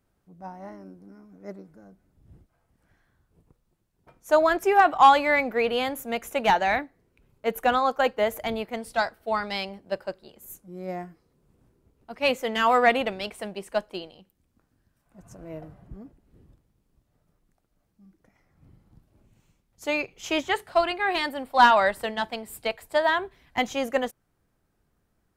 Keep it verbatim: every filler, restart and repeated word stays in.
Bye, very good. So once you have all your ingredients mixed together, it's going to look like this, and you can start forming the cookies. Yeah. Okay, so now we're ready to make some biscottini. That's very. Hmm? Okay. So she's just coating her hands in flour so nothing sticks to them, and she's going to